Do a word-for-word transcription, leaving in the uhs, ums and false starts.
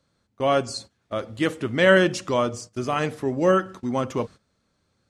God's uh, gift of marriage, God's design for work. We want to